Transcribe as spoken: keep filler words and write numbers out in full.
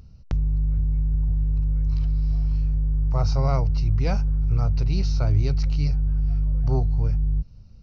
послал тебя на три советские буквы